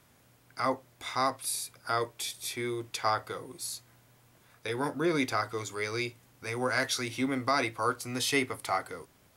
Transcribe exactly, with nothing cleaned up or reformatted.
Out pops out two tacos. They weren't really tacos, really. They were actually human body parts in the shape of tacos.